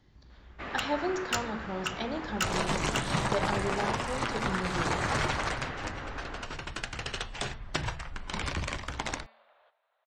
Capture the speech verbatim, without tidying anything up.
I haven't come across any companies that are reluctant to innovate.